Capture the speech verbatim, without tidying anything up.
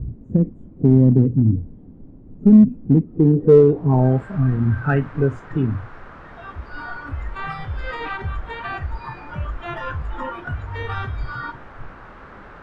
sechs vor der Ehe. Fünf Blickwinkel auf ein heikles Thema.